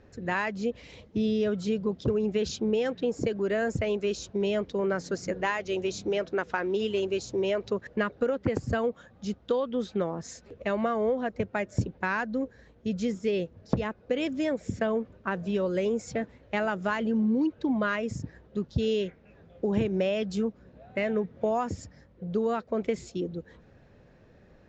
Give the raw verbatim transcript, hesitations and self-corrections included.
cidade, e eu digo que o investimento em segurança é investimento na sociedade, é investimento na família, é investimento na proteção de todos nós. É uma honra ter participado e dizer que a prevenção à violência, ela vale muito mais do que o remédio, né, no pós do acontecido.